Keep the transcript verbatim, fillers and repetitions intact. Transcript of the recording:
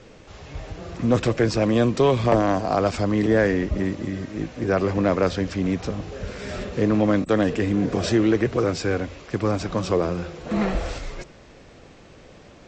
Nuestros pensamientos a, a la familia y, y, y darles un abrazo infinito en un momento en el que es imposible que puedan ser, que puedan ser consoladas. Uh-huh.